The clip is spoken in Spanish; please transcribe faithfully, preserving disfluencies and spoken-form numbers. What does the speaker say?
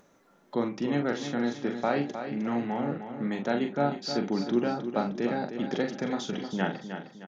Contiene versiones de Fight No More, Metallica, Sepultura, Pantera y tres temas originales.